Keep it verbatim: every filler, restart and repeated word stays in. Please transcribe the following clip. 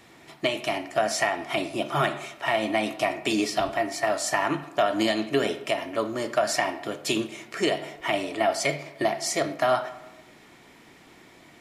ในการก่อสร้างให้เรียบร้อยภายในกลางปีสองพันยี่สิบสามต่อเนื่องด้วยการลงมือก่อสร้างตัวจริงเพื่อให้แล้วเสร็จและเชื่อมต่อ